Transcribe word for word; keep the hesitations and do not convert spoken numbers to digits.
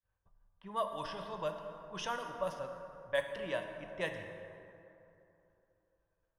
किंवा ओशोसोबत कुषाण उपासक, बॅक्टेरिया इत्यादी.